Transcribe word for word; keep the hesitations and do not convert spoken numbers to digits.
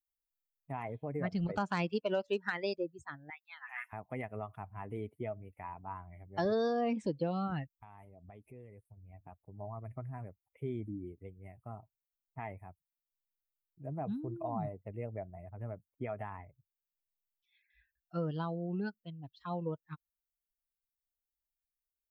ใช่พวกที่หมาแบยบถึงไปมอเตอร์ไซค์ที่เป็นรถทริปฮาร์เลย์เดวิสันอะไรเงี้ยเหรอคะครับก็อยากลองขับฮาร์เลย์เที่ยวอเมริกาบ้างนะครับแบบเอ้ยสุดยอดชายแบบไบเกอร์อะไรพวกเนี้ยครับผมมองว่ามันค่อนข้างแบบเท่ดีอะไรเงี้ยก็ใช่ครับแล้วแบบอืคุณออมยจะเลือกแบบไหนนะครับถ้าแบบเที่ยวได้เออเราเลือกเป็นแบบเช่ารถ